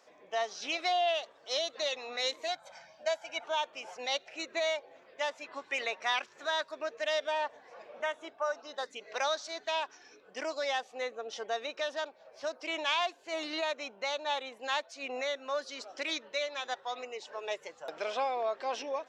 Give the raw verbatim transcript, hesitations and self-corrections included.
да живее един месец, да си ги плати сметките, да си купи лекарства, ако му треба, да си појди, да си прошета. Друго јас не знам што да ви кажам. Со тринаесет илјади денари, значи не можеш три дена да поминеш во месецот. Држава кажува